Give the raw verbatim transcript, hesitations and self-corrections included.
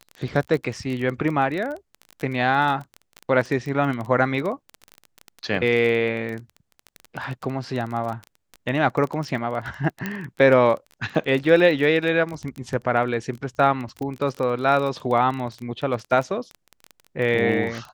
Fíjate que sí, yo en primaria tenía, por así decirlo, a mi mejor amigo. Sí. Eh, ay, ¿cómo se llamaba? Ya ni me acuerdo cómo se llamaba. Pero él, yo, le- yo y él éramos in- inseparables. Siempre estábamos juntos, todos lados, jugábamos mucho a los tazos. Eh, Uf,